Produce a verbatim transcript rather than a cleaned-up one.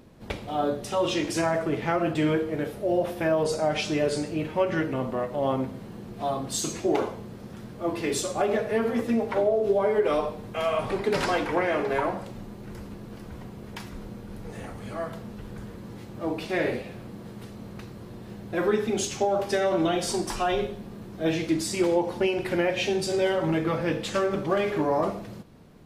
uh, tells you exactly how to do it, and if all fails actually has an eight hundred number on um, support. Okay, so I got everything all wired up, uh, hooking up my ground now. There we are. Okay. Everything's torqued down nice and tight. As you can see, all clean connections in there. I'm going to go ahead and turn the breaker on.